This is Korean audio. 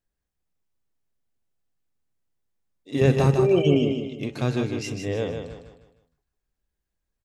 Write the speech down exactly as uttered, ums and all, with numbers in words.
예, 다둥이 가족이시네요.